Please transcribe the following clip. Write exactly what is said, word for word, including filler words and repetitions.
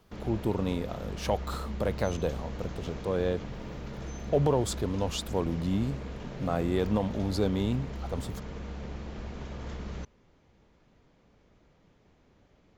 kultúrny šok pre každého, pretože to je obrovské množstvo ľudí na jednom území a tam sú